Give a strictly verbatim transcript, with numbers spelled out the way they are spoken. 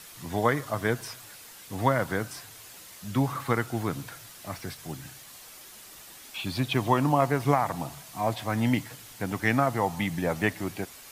Voi aveți, voi aveți duh fără cuvânt. Asta spune. Și zice, voi nu mai aveți larmă, altceva nimic. Pentru că ei n-aveau Biblia, Vechiul